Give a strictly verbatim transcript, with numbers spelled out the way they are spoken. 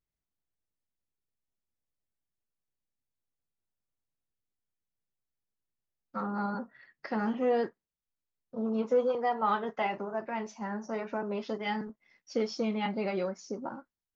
嗯，可能是你最近在忙着歹毒的赚钱，所以说没时间去训练这个游戏吧。